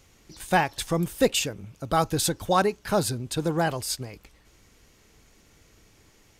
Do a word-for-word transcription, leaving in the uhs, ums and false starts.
Fact from fiction about this aquatic cousin to the rattlesnake.